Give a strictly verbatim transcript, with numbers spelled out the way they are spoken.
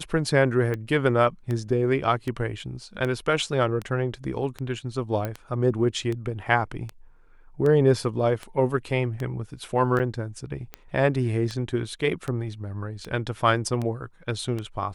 Prince Andrew had given up his daily occupations, and especially on returning to the old conditions of life amid which he had been happy, weariness of life overcame him with its former intensity, and he hastened to escape from these memories and to find some work as soon as possible.